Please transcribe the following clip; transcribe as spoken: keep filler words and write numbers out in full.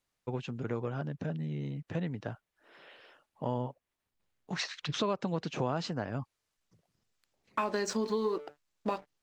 그거 좀 노력을 하는 편이, 편입니다. 어, 혹시 독서 같은 것도 좋아하시나요? 아, 네, 저도 막